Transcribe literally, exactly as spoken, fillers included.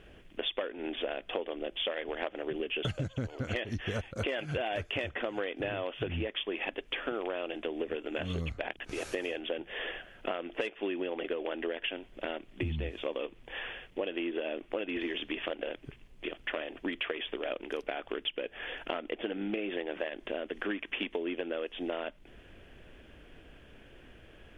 the Spartans uh, told him that, sorry, we're having a religious festival. We can't, yeah. can't, uh, can't come right now. So he actually had to turn around and deliver the message uh. back to the Athenians. And um, thankfully, we only go one direction um, these mm. days, although one of these uh, one of these years would be fun to you know, try and retrace the route and go backwards. But um, it's an amazing event. Uh, the Greek people, even though it's not